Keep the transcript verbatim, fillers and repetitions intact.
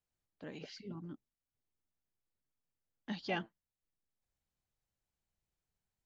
Traición. Es ya.